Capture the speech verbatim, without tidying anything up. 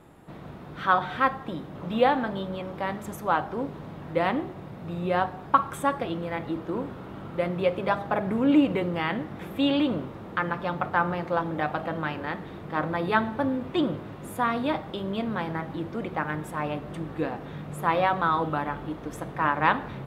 hal hati, dia menginginkan sesuatu dan dia paksa keinginan itu, dan dia tidak peduli dengan feeling anak yang pertama yang telah mendapatkan mainan, karena yang penting saya ingin mainan itu di tangan saya juga. Saya mau barang itu sekarang